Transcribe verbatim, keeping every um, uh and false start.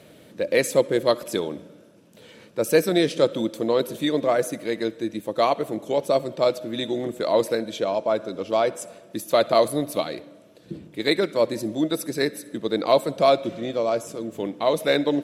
der S V P-Fraktion. Das Saisonierstatut von neunzehnhundertvierunddreißig regelte die Vergabe von Kurzaufenthaltsbewilligungen für ausländische Arbeiter in der Schweiz bis zweitausendzwei. Geregelt war dies im Bundesgesetz über den Aufenthalt und die Niederlassung von Ausländern